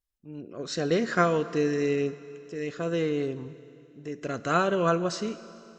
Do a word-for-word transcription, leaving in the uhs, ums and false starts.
mm, o se aleja o te, de- te deja de, de tratar o algo así,